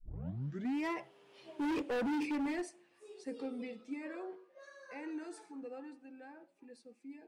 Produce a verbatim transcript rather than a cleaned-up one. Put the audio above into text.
Bria y Orígenes se convirtieron en los fundadores de la filosofía